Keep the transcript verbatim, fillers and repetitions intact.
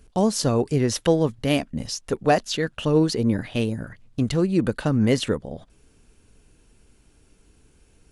Also, it is full of dampness that wets your clothes and your hair until you become miserable.